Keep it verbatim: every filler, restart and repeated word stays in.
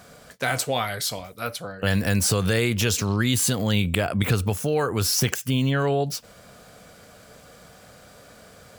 That's why I saw it. That's right. And and so they just recently got, because before it was sixteen year olds.